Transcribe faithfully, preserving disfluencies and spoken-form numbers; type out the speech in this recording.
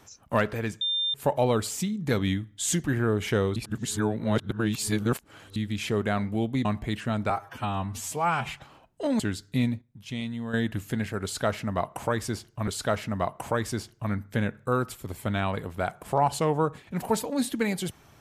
All right, that is for all our C W superhero shows. T V Showdown will be on patreon.com slash answers in January to finish our discussion about Crisis on discussion about Crisis on Infinite Earths for the finale of that crossover. And of course, the only stupid answers